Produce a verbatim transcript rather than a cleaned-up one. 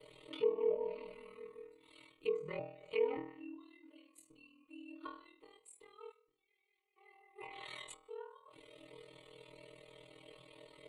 If there anyone makes me behind that stop there, stop.